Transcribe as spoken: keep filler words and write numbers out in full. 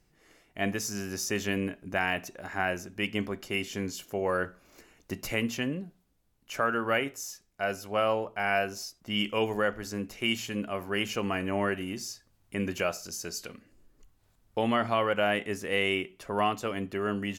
And this is a decision that has big implications for detention, charter rights, as well as the overrepresentation of racial minorities in the justice system. Omar Haradai is a Toronto and Durham Regional